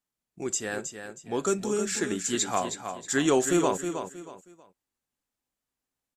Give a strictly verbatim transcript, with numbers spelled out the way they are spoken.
目前，摩根敦市里机场只有飞往